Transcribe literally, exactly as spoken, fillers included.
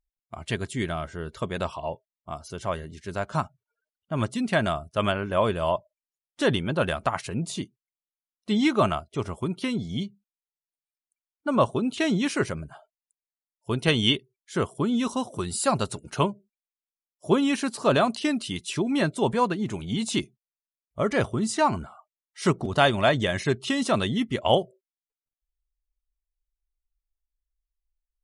啊，这个剧呢是特别的好啊，四少爷一直在看。那么今天呢，咱们来聊一聊这里面的两大神器。第一个呢就是浑天仪。那么浑天仪是什么呢？浑天仪是浑仪和混象的总称。浑仪是测量天体球面坐标的一种仪器，而这浑象呢，是古代用来演示天象的仪表。